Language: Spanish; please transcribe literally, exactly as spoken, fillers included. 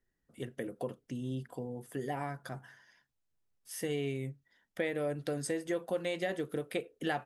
y el pelo cortico, flaca. Sí, pero entonces yo con ella, yo creo que la